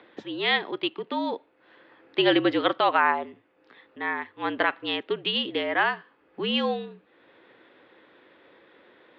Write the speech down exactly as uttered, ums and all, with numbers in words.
Aslinya utiku tuh tinggal di Mojokerto kan. Nah, ngontraknya itu di daerah Wiyung.